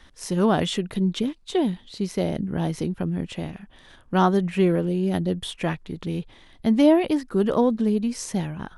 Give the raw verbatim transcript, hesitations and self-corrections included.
"So I should conjecture," she said, rising from her chair, rather drearily and abstractedly. "And there is good old Lady Sarah.